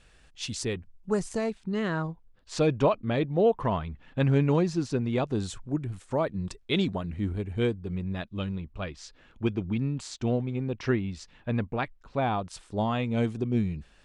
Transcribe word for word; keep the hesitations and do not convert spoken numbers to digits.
She said, "We're safe now." So Dot made more crying, and her noises than the others would have frightened anyone who had heard them in that lonely place, with the wind storming in the trees and the black clouds flying over the moon.